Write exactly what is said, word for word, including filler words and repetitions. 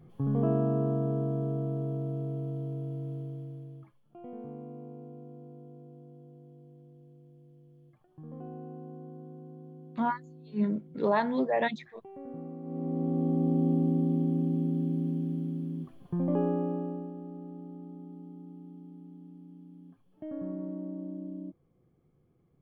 Ah, sim, lá no lugar onde eu